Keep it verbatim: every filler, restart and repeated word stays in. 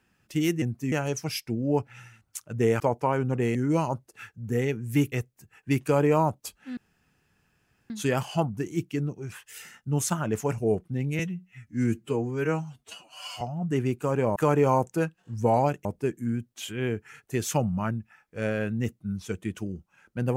tid, inntil jeg forstod det tatt av under det huet, at det var et vikariat. Mm. Så jeg hadde ikke no, noen særlige forhåpninger utover å ha det vikariatet. Vikariatet var at det ut uh, til sommeren uh, nitten syttito. Men det var